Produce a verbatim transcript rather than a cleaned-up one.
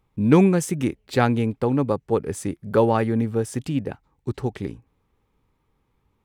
ꯅꯨꯡ ꯑꯁꯤꯒꯤ ꯆꯥꯡꯌꯦꯡ ꯇꯧꯅꯕ ꯄꯣꯠ ꯑꯁꯤ ꯒꯣꯋꯥ ꯌꯨꯅꯤꯚꯔꯁꯤꯇꯤꯗ ꯎꯠꯊꯣꯛꯂꯤ꯫